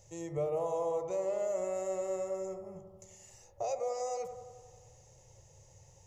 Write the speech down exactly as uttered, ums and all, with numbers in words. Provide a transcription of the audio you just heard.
ای برادر